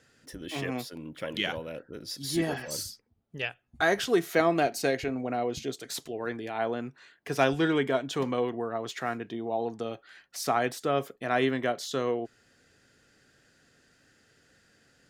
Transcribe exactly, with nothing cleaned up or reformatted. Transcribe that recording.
to the ships mm-hmm. and trying to yeah. get all that. That was super yes. fun. Yeah. I actually found that section when I was just exploring the island, because I literally got into a mode where I was trying to do all of the side stuff, and I even got so